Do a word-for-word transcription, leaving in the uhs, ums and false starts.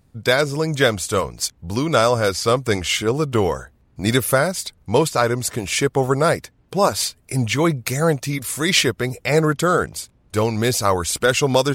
Dazzling gemstones. Blue Nile has something she'll adore. Need it fast? Most items can ship overnight. Plus, enjoy guaranteed free shipping and returns. Don't miss our special Mother's